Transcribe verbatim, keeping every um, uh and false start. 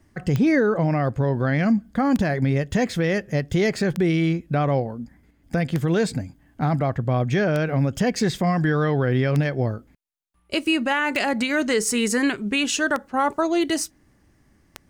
To hear on our program, contact me at texvet at t x f b dot org. Thank you for listening. I'm Doctor Bob Judd on the Texas Farm Bureau Radio Network. If you bag a deer this season, be sure to properly display